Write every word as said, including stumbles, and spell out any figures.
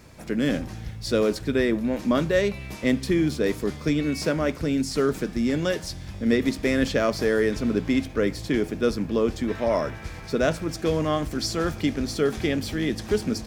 afternoon. So it's today Monday and Tuesday for clean and semi-clean surf at the inlets and maybe Spanish House area and some of the beach breaks too if it doesn't blow too hard. So that's what's going on for surf, keeping surf camps free. It's Christmas